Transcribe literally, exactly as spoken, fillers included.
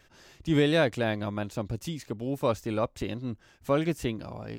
De vælgererklæringer, man som parti skal bruge for at stille op til enten Folketing og